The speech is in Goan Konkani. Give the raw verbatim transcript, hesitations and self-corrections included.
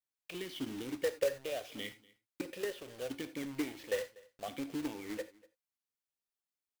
कितले सुंदर ते पड्डे आसले, कितले सुंदर ते पड्डे दिसले, म्हाका खूब आवडले.